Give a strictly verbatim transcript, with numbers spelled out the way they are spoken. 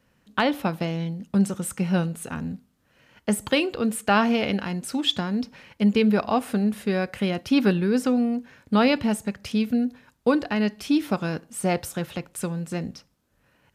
Alphawellen unseres Gehirns an. Es bringt uns daher in einen Zustand, in dem wir offen für kreative Lösungen, neue Perspektiven und eine tiefere Selbstreflexion sind.